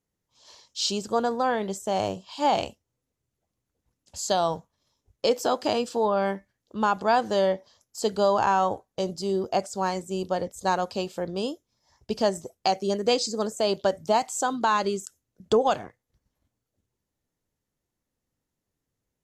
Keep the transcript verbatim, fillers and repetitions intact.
She's going to learn to say, hey, so it's okay for my brother to go out and do X, Y, and Z, but it's not okay for me. Because at the end of the day, she's going to say, but that's somebody's daughter.